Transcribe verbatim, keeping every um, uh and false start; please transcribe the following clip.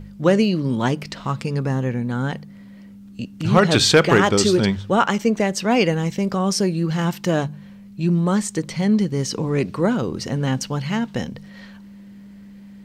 Whether you like talking about it or not, you hard have to separate those to things. Well, I think that's right. And I think also you have to, you must attend to this or it grows. And that's what happened.